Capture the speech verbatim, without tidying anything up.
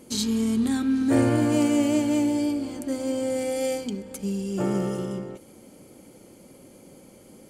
Lléname de ti.